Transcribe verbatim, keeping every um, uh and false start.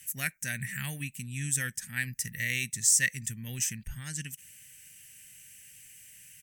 reflect on how we can use our time today to set into motion positive